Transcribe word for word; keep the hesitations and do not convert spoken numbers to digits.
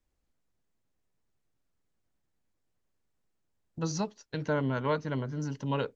بالظبط. انت لما دلوقتي لما تنزل تمر...